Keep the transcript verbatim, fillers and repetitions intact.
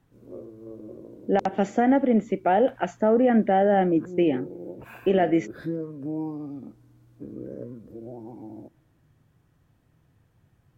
La façana principal està orientada a migdia i la distribució